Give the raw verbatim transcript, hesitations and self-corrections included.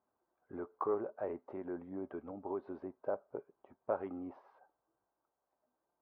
Le col a été le lieu de nombreuses étapes du Paris-Nice.